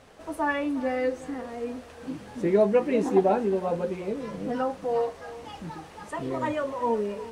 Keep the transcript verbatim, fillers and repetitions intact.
Sa Rangers, hi. Sige, Obra Prince, di ba? Di ba babatiin? Hello po. Saan po kayo umuwi?